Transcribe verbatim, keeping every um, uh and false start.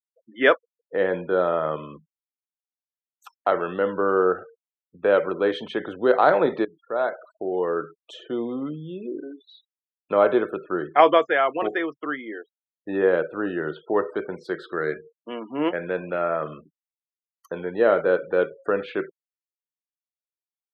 Yep. And um, I remember that relationship because we I only did track for two years. No, I did it for three. I was about to say, I want to say it was three years. Yeah, three years, fourth, fifth, and sixth grade. Mm-hmm. And then, um, and then, yeah, that, that friendship